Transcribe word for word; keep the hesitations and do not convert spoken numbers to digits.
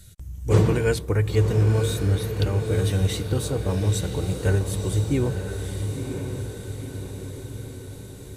Bueno colegas, por aquí ya tenemos nuestra operación exitosa. Vamos a conectar el dispositivo.